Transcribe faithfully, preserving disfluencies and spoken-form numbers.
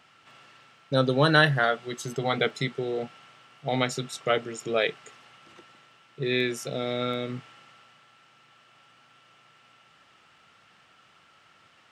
Now the one I have, which is the one that people, all my subscribers like, is um,